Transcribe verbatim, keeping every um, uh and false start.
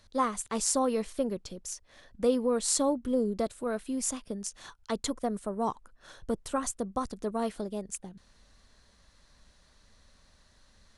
Last I saw your fingertips. They were so blue that for a few seconds I took them for rock, but thrust the butt of the rifle against them.